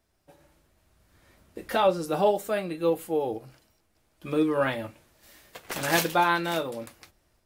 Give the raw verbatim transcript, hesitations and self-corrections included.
that causes the whole thing to go forward, to move around. And I had to buy another one.